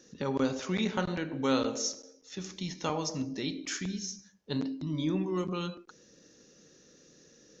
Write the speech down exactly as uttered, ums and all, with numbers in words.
There were three hundred wells, fifty thousand date trees, and innumerable